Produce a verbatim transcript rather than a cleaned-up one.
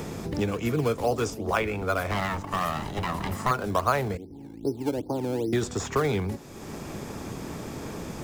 You know, even with all this lighting that I have, uh, you know, in front and behind me, this is what I primarily use to stream.